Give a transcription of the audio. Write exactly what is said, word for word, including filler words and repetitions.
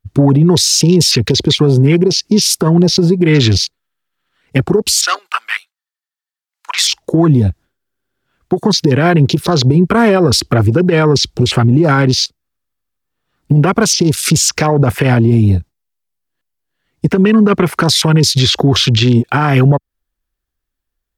por inocência que as pessoas negras estão nessas igrejas. É por opção também, por escolha, por considerarem que faz bem para elas, para a vida delas, para os familiares. Não dá para ser fiscal da fé alheia. E também não dá para ficar só nesse discurso de, ah, é uma